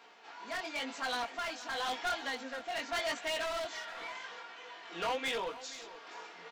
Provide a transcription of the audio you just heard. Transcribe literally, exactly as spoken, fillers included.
Ja li llença la faixa l'alcalde Josep Félix Ballesteros. nou minuts.